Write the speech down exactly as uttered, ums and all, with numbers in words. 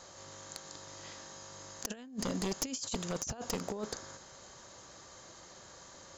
тренды две тысячи двадцатый год